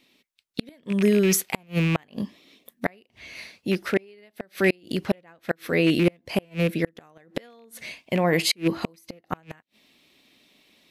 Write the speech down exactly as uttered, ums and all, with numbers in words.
you didn't lose any money, right? You created it for free. You put it out for free. You didn't pay any of your dollar bills in order to host it on that